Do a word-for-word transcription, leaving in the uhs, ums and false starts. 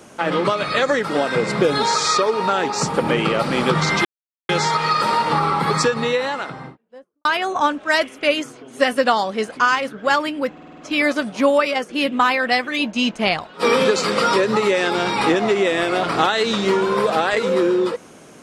I love it. Everyone has been so nice to me. I mean, it's just, it's Indiana. The smile on Fred's face says it all. His eyes welling with tears of joy as he admired every detail. Just Indiana, Indiana, I U, I U.